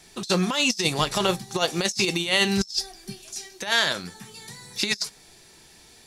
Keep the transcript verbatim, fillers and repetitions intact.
Looks amazing, like kind of like messy at the ends. Damn. She's